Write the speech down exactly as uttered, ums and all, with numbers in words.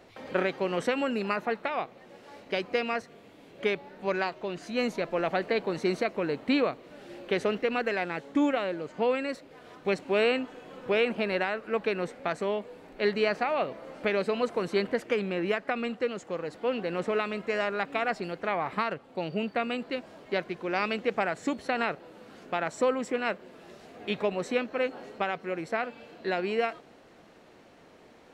Reconocemos, ni más faltaba, que hay temas que por la conciencia, por la falta de conciencia colectiva, que son temas de la natura de los jóvenes, pues pueden, pueden generar lo que nos pasó el día sábado. Pero somos conscientes que inmediatamente nos corresponde no solamente dar la cara, sino trabajar conjuntamente y articuladamente para subsanar, para solucionar y, como siempre, para priorizar la vida